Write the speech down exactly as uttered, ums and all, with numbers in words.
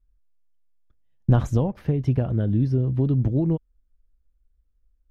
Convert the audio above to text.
Nach sorgfältiger Analyse wurde Bruno